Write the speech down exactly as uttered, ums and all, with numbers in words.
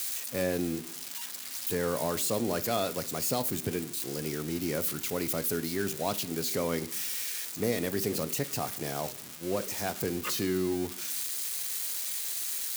And there are some like uh, like myself who's been in linear media for twenty-five, thirty years watching this going, man, everything's on TikTok now. What happened to